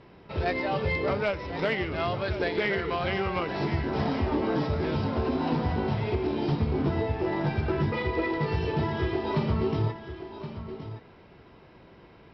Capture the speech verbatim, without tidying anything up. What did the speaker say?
That's Elvis, bro. That's, thank you. Elvis, thank, thank you very much. Thank you very much.